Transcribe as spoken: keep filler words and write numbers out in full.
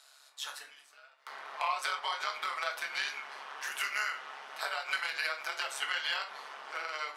çətinliklə. Azərbaycan dövlətinin gücünü tərənnüm eləyən, təcəssüm eləyən